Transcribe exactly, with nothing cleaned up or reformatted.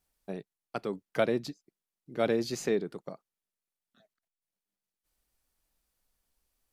はい。あと、ガレージ、ガレージセールとか。